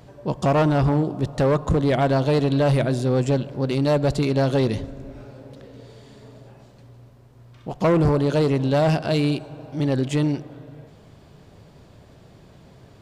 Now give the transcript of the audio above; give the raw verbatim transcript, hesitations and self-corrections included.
وقرنه بالتوكل على غير الله عز وجل والإنابة إلى غيره. وقوله لغير الله أي من الجن